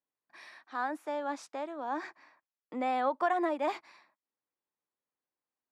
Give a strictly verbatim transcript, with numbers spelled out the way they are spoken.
反省はしてるわ。ねえ、怒らないで。